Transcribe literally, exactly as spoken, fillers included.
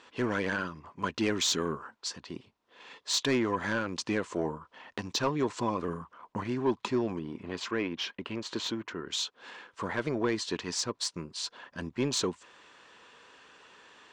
"Here I am, my dear sir," said he. "Stay your hand, therefore, and tell your father, or he will kill me in his rage against the suitors, for having wasted his substance and been so